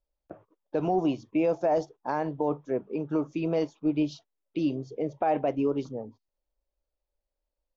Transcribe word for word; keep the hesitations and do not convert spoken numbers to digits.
The movies "Beerfest" and "Boat Trip" include female Swedish teams inspired by the originals.